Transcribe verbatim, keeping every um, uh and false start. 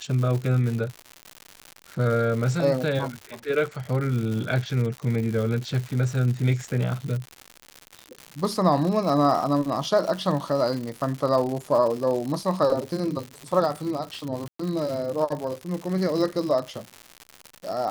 اكشن بقى وكده من ده. فمثلا انت ايوه يعني فاهم. انت ايه رايك في حوار الاكشن والكوميدي ده، ولا انت شايف في مثلا في ميكس تاني احلى؟ بص انا عموما انا انا من عشاق الاكشن والخيال العلمي، فانت لو ف... لو مثلا خيرتني انك تتفرج على فيلم اكشن ولا فيلم رعب ولا فيلم كوميدي، اقول لك يلا اكشن.